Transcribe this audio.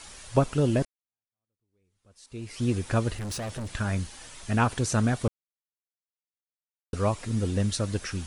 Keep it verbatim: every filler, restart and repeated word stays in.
Butler led but Stacy recovered himself in time, and after some effort, the rock in the limbs of the tree.